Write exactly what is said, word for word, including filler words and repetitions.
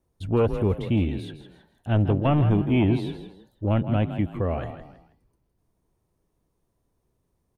is worth your tears, and the one who is won't make you cry.